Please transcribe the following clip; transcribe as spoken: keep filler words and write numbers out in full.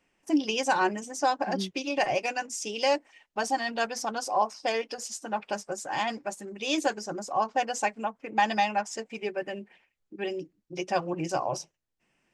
Den Leser an. Es ist auch ein Mhm. Spiegel der eigenen Seele, was einem da besonders auffällt. Das ist dann auch das, was, ein, was dem Leser besonders auffällt. Das sagt dann auch meiner Meinung nach sehr viel über den, über den Tarotleser aus.